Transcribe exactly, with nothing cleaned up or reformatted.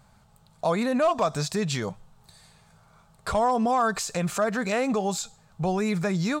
Oh, you didn't know about this, did you? Karl Marx and Frederick Engels believed that you